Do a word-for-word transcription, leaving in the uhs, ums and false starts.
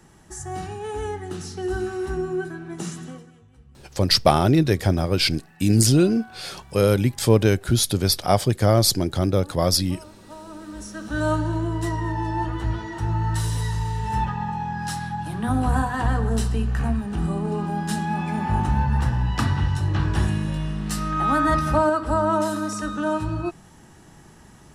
Von Spanien, der Kanarischen Inseln, äh, liegt vor der Küste Westafrikas. Man kann da quasi